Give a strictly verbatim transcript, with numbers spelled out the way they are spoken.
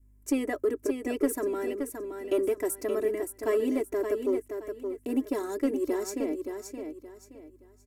ചെയ്ത ഒരു പ്രത്യേക സമ്മാനം എന്റെ കസ്റ്റമറിന് കയ്യിലെത്താത്തപ്പോൾ എനിക്ക് ആകെ നിരാശയായി.